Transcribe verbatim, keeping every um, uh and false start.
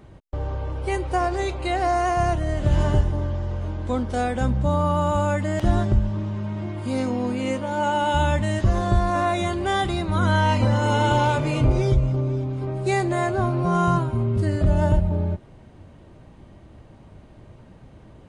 என் தலை கேடுற பொன் தடம் போடுற என் உயிராடுற என்னடி மாயாவினி என்ன மாத்துற